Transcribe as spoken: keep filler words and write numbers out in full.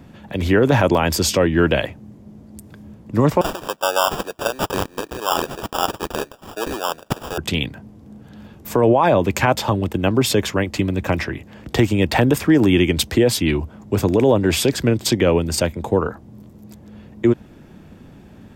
And here are the headlines to start your day. Northwest thirteen. For a while, the Cats hung with the number six ranked team in the country, taking a ten to three lead against P S U with a little under six minutes to go in the second quarter.